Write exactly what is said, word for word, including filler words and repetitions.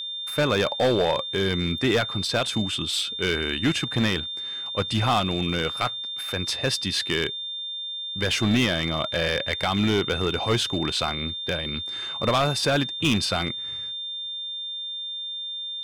falder jeg over, øh, det er Koncerthusets øh, YouTube-kanal, og de har nogle øh, ret fantastiske versioneringer af, af gamle, hvad hedder det, højskolesange derinde. Og der var særligt en sang,